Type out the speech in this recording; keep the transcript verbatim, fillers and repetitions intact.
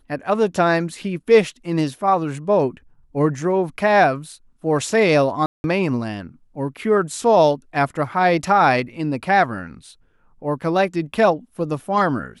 At other times he fished in his father's boat, or drove calves for sale on the mainland, or cured salt after high tide in the caverns, or collected kelp for the farmers.